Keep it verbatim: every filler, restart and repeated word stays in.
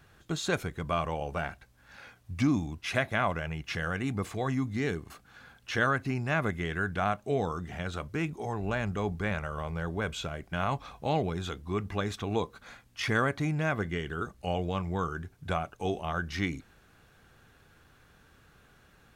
specific about all that. Do check out any charity before you give. charity navigator dot org has a big Orlando banner on their website now, always a good place to look. charity navigator, all one word, dot org.